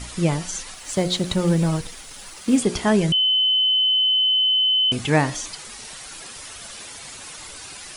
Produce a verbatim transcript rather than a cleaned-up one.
Yes, said Chateau Renaud. These Italians are dressed.